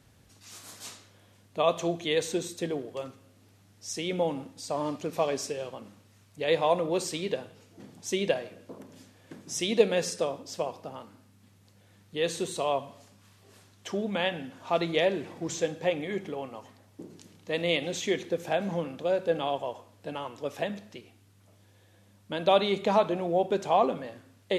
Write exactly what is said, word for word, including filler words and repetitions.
Da tok Jesus til orde. Simon, sa han til fariseeren, jeg har noe å si deg. Si deg. Si det, mester, svarte han. Jesus sa, to menn hadde gjeld hos en pengeutlåner. Den ene skyldte fem hundre denarer, den andre femti. Men da de ikke hadde noe å betale med,